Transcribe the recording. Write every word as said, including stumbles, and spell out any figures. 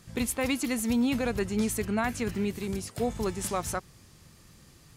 Представители Звенигорода Денис Игнатьев, Дмитрий Миськов, Владислав Соколов.